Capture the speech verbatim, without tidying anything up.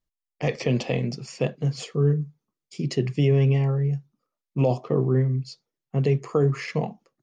It contains a fitness room, heated viewing area, locker rooms, and a pro shop.